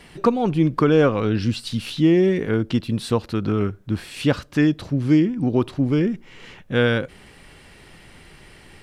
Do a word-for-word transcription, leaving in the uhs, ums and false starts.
Comment d'une colère justifiée, euh, qui est une sorte de, de fierté trouvée ou retrouvée, euh,